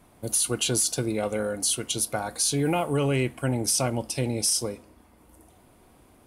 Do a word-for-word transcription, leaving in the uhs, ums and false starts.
It switches to the other and switches back, so you're not really printing simultaneously.